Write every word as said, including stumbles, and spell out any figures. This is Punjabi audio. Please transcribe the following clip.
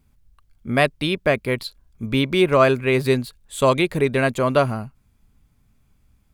ਮੈਂ ਤੀਹ packets B B royal raisins ਸੌਗੀ ਖ਼ਰੀਦਣਾ ਚਾਹੁੰਦਾ ਹਾਂ।